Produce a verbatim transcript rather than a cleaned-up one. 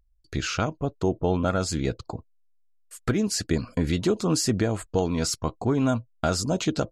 спеша потопал на разведку. В принципе, ведет он себя вполне спокойно, а значит,